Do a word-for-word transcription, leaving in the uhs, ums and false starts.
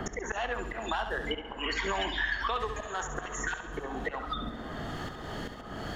Fizeram, eu não tenho nada a ver com isso. Não, todo mundo na cidade sabe que eu não tenho